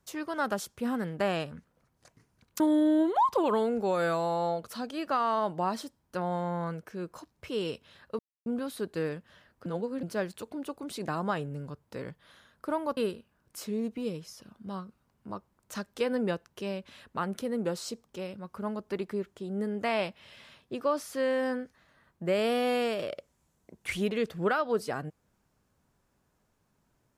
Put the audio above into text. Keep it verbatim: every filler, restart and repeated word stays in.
출근하다시피 하는데 너무 더러운 거예요. 자기가 마셨던 그 커피, 음료수들, 그 녹음자 조금 조금씩 남아있는 것들, 그런 것이 질비해 있어요. 막, 막 작게는 몇 개, 많게는 몇십 개, 막 그런 것들이 그렇게 있는데 이것은 내 뒤를 돌아보지 않